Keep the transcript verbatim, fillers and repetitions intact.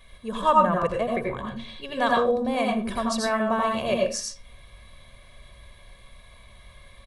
You hobnob with everyone, even that old man who comes around buying eggs.